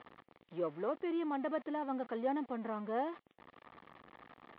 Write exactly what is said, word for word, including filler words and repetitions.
எவ்வளோ பெரிய மண்டபத்துல அவங்க கல்யாணம் பண்றாங்க.